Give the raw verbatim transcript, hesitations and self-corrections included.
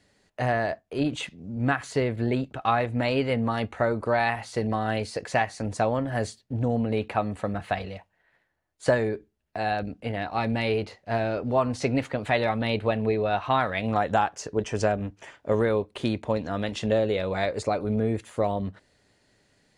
uh, each massive leap I've made in my progress, in my success and so on, has normally come from a failure. So, um, you know, I made uh, one significant failure I made when we were hiring like that, which was um, a real key point that I mentioned earlier, where it was like we moved from